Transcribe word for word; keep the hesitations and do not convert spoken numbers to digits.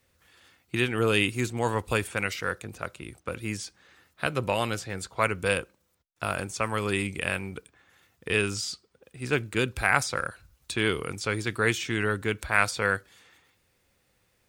He didn't really, he's more of a play finisher at Kentucky, but he's had the ball in his hands quite a bit uh, in summer league, and is he's a good passer too. And so he's a great shooter, good passer.